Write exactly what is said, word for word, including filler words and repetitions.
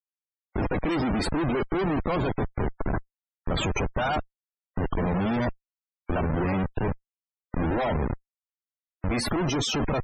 Questa crisi distrugge ogni cosa che tocca, la società, l'economia, l'ambiente, l'uomo. Distrugge soprattutto